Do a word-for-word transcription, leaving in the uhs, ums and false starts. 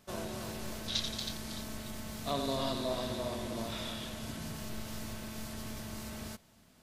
Allah Allah Allah Allah.